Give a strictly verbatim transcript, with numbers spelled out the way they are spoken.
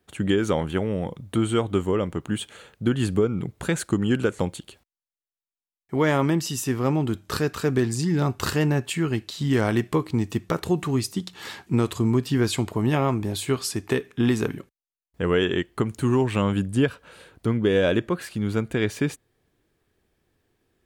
portugaise à environ deux heures de vol, un peu plus, de Lisbonne, donc presque au milieu de l'Atlantique. Ouais, hein, même si c'est vraiment de très très belles îles, hein, très nature et qui à l'époque n'étaient pas trop touristiques, notre motivation première, hein, bien sûr, c'était les avions. Et ouais, et comme toujours, j'ai envie de dire, donc ben, à l'époque, ce qui nous intéressait,